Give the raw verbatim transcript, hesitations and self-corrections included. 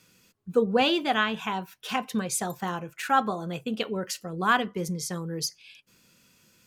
the way that I have kept myself out of trouble, and I think it works for a lot of business owners,